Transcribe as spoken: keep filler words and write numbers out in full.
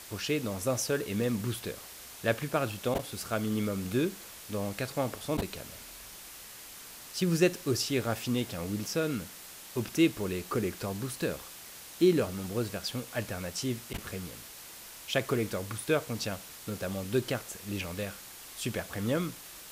accrochés dans un seul et même booster. La plupart du temps, ce sera minimum deux, dans quatre-vingts pour cent des cas même. Si vous êtes aussi raffiné qu'un Wilson, optez pour les Collector Boosters et leurs nombreuses versions alternatives et premium. Chaque Collector Booster contient notamment deux cartes légendaires Super Premium,